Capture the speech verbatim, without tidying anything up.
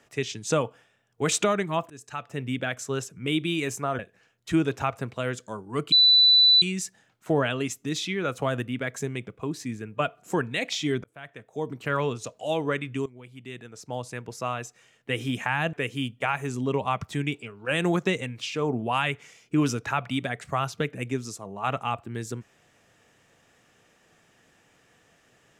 competition. So we're starting off this top ten D-backs list. Maybe it's not a, two of the top ten players are rookies for at least this year. That's why the D-backs didn't make the postseason. But for next year, the fact that Corbin Carroll is already doing what he did in the small sample size that he had, that he got his little opportunity and ran with it and showed why he was a top D-backs prospect, that gives us a lot of optimism.